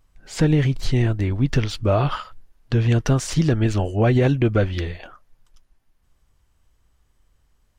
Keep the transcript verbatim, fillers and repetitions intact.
Salle héritière des Wittelsbach devient ainsi la maison royale de Bavière.